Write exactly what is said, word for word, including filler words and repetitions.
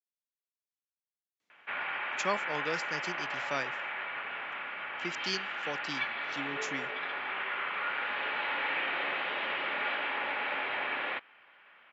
twelve August nineteen eighty-five, fifteen forty oh three.